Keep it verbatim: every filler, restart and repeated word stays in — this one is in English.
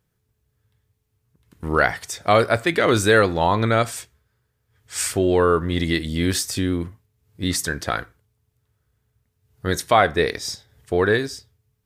wrecked. I, I think I was there long enough for me to get used to Eastern time. I mean, it's five days, four days.